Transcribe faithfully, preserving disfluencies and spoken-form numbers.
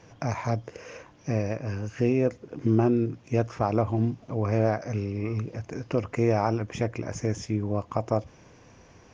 أحد غير من يدفع لهم، وهي تركيا بشكل أساسي وقطر.